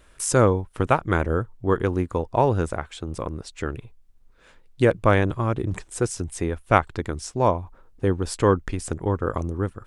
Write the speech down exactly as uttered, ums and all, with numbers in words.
So, for that matter, were illegal all his actions on this journey. Yet by an odd inconsistency of fact against law, they restored peace and order on the river.